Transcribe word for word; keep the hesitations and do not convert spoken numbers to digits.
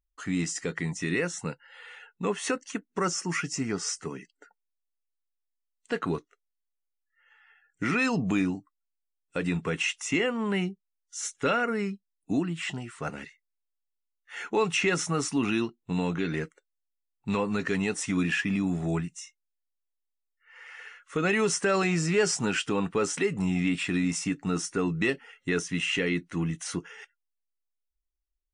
весть как интересно, но все-таки прослушать ее стоит. Так вот, жил-был один почтенный старый уличный фонарь. Он честно служил много лет, но, наконец, его решили уволить. Фонарю стало известно, что он последние вечера висит на столбе и освещает улицу.